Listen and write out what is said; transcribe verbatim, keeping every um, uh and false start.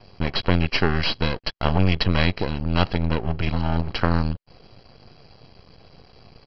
expenditures that uh, we need to make, and nothing that will be long-term